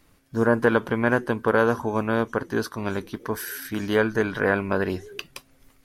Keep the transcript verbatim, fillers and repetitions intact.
Durante la primera temporada jugó nueve partidos con el equipo filial del Real Madrid.